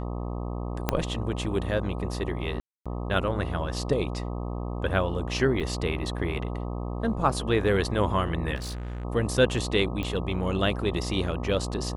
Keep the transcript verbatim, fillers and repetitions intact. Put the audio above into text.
The question which you would have me consider is, not only how a state, but how a luxurious state is created. And possibly there is no harm in this, for in such a state we shall be more likely to see how justice